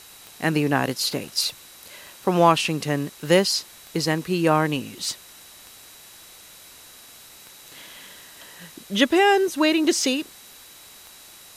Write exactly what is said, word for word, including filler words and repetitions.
and the United States. From Washington, this is N P R News. Japan's waiting to see